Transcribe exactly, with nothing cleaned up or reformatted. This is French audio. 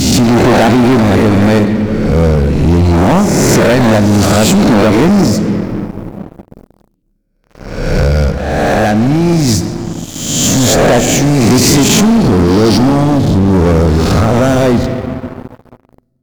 si vous arrivez dans la journée, euh, les mois, sereine l'administration nous organise euh, la mise sous statut d'exception, le logement pour euh, le travail,